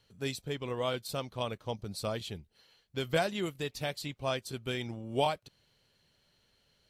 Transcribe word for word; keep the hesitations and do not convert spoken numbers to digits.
these people are owed some kind of compensation. The value of their taxi plates have been wiped